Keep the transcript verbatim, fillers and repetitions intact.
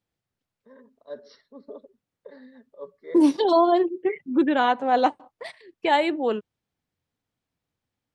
अच्छा। ओके। और गुजरात वाला क्या ही बोल।